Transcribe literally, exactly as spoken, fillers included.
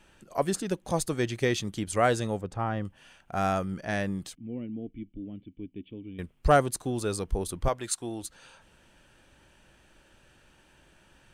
Obviously, the cost of education keeps rising over time, um, and more and more people want to put their children in private schools as opposed to public schools.